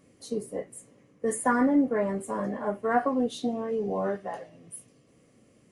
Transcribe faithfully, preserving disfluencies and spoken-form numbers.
Massachusetts, the son and grandson of Revolutionary War veterans.